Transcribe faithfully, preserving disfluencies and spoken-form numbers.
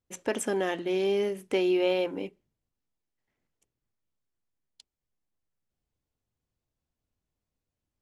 personales de I B M.